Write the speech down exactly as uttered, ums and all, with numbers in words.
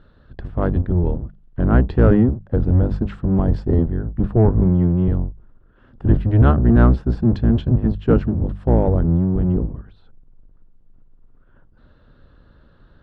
to fight a duel. And I tell you, as a message from my Savior, before whom you kneel, that if you do not renounce this intention, his judgment will fall on you and yours.